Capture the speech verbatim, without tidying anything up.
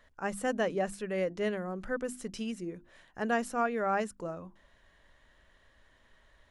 I said that yesterday at dinner on purpose to tease you, and I saw your eyes glow.